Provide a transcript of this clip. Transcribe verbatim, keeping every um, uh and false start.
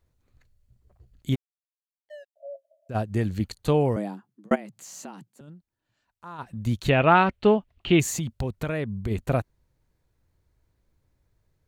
del Victoria Brett Sutton ha dichiarato che si potrebbe trattare